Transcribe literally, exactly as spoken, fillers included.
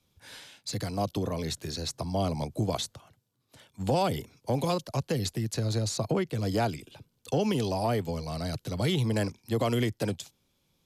sekä naturalistisesta maailmankuvastaan. Vai onko ateisti itse asiassa oikealla jäljellä? Omilla aivoillaan ajatteleva ihminen, joka on ylittänyt